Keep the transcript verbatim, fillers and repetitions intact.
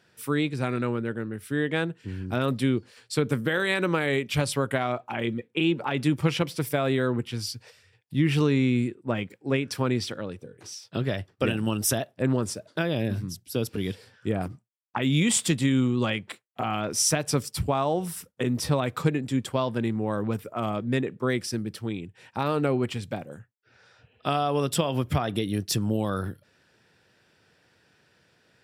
free because I don't know when they're going to be free again. Mm-hmm. I don't do so at the very end of my chest workout. I'm able, I do push-ups to failure, which is usually like late twenties to early thirties. Okay, but yeah. in one set, in one set. Oh yeah, yeah. Mm-hmm. So that's pretty good. Yeah, I used to do like uh, sets of twelve until I couldn't do twelve anymore with uh, minute breaks in between. I don't know which is better. Uh, well, the twelve would probably get you to more.